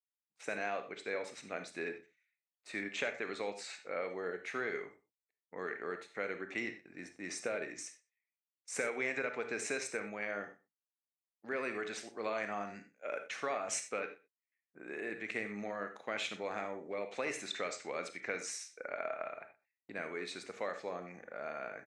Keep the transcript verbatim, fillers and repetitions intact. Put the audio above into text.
sent out, which they also sometimes did, to check the results uh, were true, or or to try to repeat these these studies. So we ended up with this system where really we're just relying on uh, trust, but it became more questionable how well placed this trust was because uh, you know it's just a far-flung uh,